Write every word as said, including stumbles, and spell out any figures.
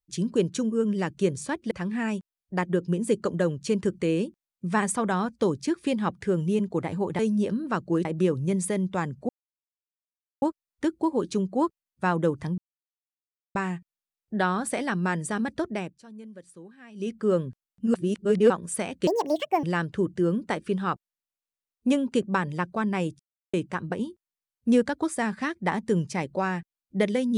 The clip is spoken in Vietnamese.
chính quyền trung ương là kiểm soát tháng hai, đạt được miễn dịch cộng đồng trên thực tế, và sau đó tổ chức phiên họp thường niên của Đại hội lây nhiễm vào cuối đại biểu nhân dân toàn quốc, tức Quốc hội Trung Quốc, vào đầu tháng ba. Đó sẽ làm màn ra mắt tốt đẹp cho nhân vật số hai Lý Cường, người ví với đưa vọng sẽ kế nhiệm làm thủ tướng tại phiên họp. Nhưng kịch bản lạc quan này để cạm bẫy. Như các quốc gia khác đã từng trải qua, đợt lây nhiễm